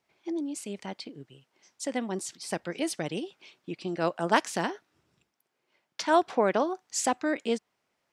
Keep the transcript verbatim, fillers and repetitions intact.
and then you save that to Ubi. So then once supper is ready, you can go, Alexa, tell Portal supper is